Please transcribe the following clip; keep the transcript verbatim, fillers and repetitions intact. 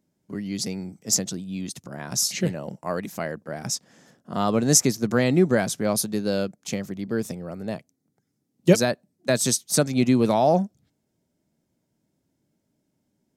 we're using essentially used brass, sure. you know, already fired brass. Uh, but in this case, the brand new brass, we also did the chamfer deberthing around the neck. Yep. Is that that's just something you do with all?